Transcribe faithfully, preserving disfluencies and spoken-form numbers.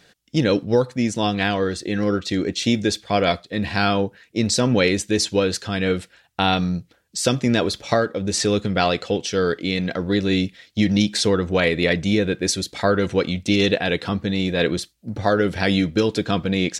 you know, work these long hours in order to achieve this product, and how in some ways this was kind of um, something that was part of the Silicon Valley culture in a really unique sort of way. The idea that this was part of what you did at a company, that it was part of how you built a company,